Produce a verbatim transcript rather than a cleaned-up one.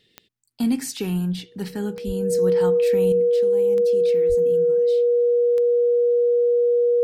In exchange, the Philippines would help train Chilean teachers in English.